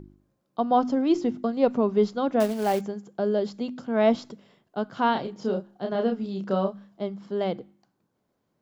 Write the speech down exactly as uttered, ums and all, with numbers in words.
a motorist with only a provisional driving licence allegedly crashed a car into another vehicle and fled